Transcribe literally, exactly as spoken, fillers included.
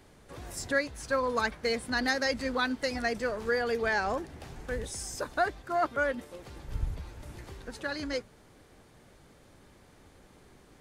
street stall like this, and I know they do one thing and they do it really well, but it's so good. Australian meat.